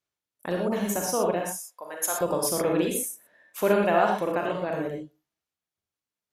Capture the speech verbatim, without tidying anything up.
Algunas de esas obras, comenzando con Zorro Gris, fueron grabadas por Carlos Gardel.